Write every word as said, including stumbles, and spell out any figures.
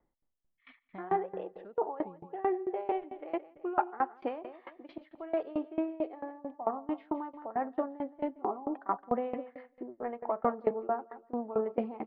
হ্যাঁ, আর এই যে সত্যি। ওয়েস্টার্ন যে ড্রেস গুলো আছে, বিশেষ করে এই যে আহ, গরমের সময় পরার জন্য যে নরম কাপড়ের উম, মানে কটন যেগুলা তুমি বললে যে হ্যাঁ